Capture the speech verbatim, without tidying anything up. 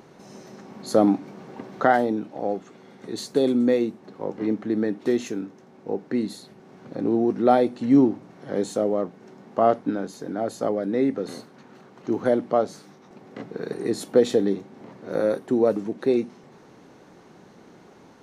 some kind of stalemate of implementation of peace. And we would like you, as our partners and as our neighbors, to help us, uh, especially uh, to advocate